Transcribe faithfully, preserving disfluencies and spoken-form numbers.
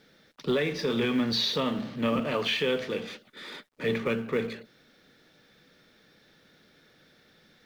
Later, Luhmann's son, Noah L. Shurtleff, made red brick.